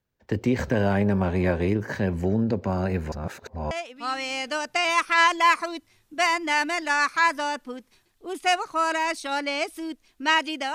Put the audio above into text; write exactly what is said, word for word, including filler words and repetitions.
Der Dichter Rainer Maria Rilke wunderbar evoziert.